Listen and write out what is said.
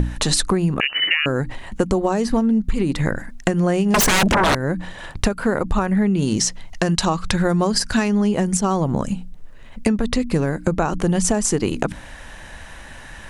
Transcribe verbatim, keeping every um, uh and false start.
to scream her that the wise woman pitied her, and laying aside the prayer, took her upon her knees and talked to her most kindly and solemnly, in particular about the necessity of